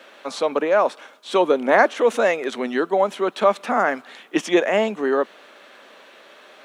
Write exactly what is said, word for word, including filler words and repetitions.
on somebody else. So the natural thing is when you're going through a tough time is to get angry or